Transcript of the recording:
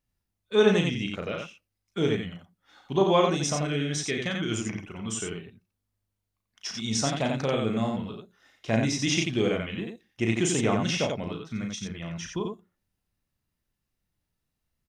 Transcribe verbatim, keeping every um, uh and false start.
Öğrenebildiği kadar öğreniyor. Bu da bu arada insanlara verilmesi gereken bir özgürlüktür, onu da söyleyelim. Çünkü insan kendi kararlarını almalı, kendi istediği şekilde öğrenmeli, gerekiyorsa yanlış yapmalı, tırnak içinde bir yanlış bu.